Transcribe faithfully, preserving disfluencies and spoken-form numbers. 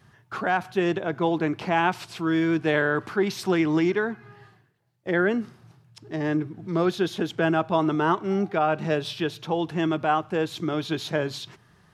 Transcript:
crafted a golden calf through their priestly leader, Aaron. And Moses has been up on the mountain. God has just told him about this. Moses has